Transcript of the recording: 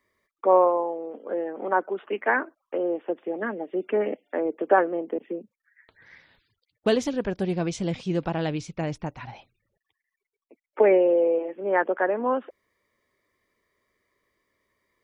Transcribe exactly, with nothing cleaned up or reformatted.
con eh, una acústica eh, excepcional, así que eh, totalmente, sí. ¿Cuál es el repertorio que habéis elegido para la visita de esta tarde? Pues mira, tocaremos